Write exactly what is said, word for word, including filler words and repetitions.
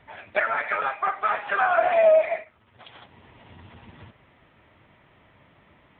Director of professionally!